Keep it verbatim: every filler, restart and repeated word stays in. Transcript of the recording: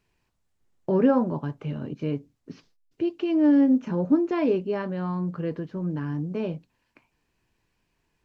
어려운 것 같아요. 이제 스피킹은 저 혼자 얘기하면 그래도 좀 나은데